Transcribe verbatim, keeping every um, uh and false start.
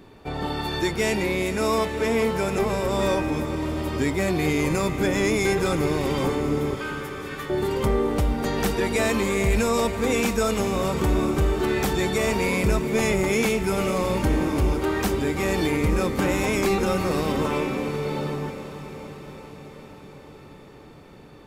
Digenino peidono, digenino peidono, digenino peidono, digenino peidono, digenino peidono.